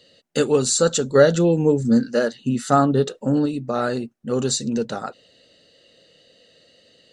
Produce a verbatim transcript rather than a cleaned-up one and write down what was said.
It was such a gradual movement that he found it only by noticing the dot.